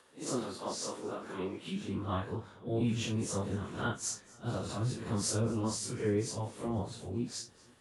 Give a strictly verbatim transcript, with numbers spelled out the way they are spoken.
It sometimes passes off without becoming hugely maniacal, or even showing itself in our plants. At other times it becomes so and lasts for periods of from one to four weeks.